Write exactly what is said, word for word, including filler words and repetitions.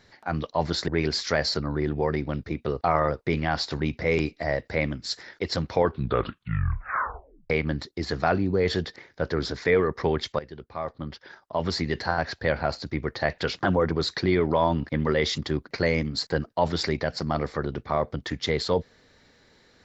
and obviously real stress and a real worry when people are being asked to repay uh, payments. It's important that payment is evaluated, that there is a fair approach by the department. Obviously, the taxpayer has to be protected, and where there was clear wrong in relation to claims, then obviously that's a matter for the department to chase up.